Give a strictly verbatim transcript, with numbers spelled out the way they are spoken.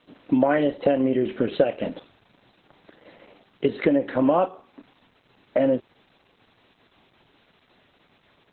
minus ten meters per second. It's going to come up and it's